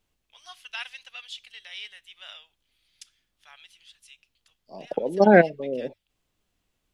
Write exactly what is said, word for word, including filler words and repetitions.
والله افرض عارف انت بقى مشاكل العيلة دي بقى و... فعمتي مش هتيجي، طب آه، ليه يا عمتي والله ربنا يحبك يعني. يعني.